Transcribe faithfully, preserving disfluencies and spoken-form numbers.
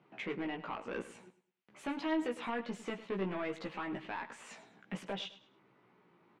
treatment and causes. Sometimes it's hard to sift through the noise to find the facts, especially